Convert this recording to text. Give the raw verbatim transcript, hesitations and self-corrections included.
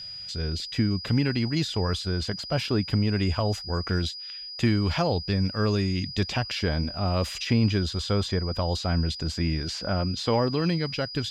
to community resources, especially community health workers, to help in early detection of changes associated with Alzheimer's disease. Um, so our learning objectives